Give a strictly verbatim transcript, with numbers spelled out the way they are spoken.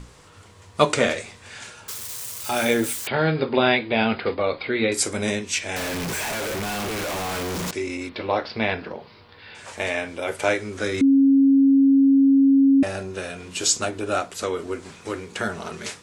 Okay, I've turned the blank down to about three eighths of an inch and have it mounted on the deluxe mandrel. And I've tightened the end and just snugged it up so it wouldn't, wouldn't turn on me.